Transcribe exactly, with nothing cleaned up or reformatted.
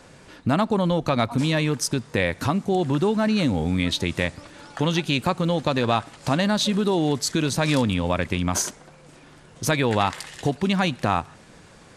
ななこの農家が組合を作って観光ぶどう狩り園を運営していて、この時期各農家では種なしぶどうを作る作業に追われています。作業はコップに入った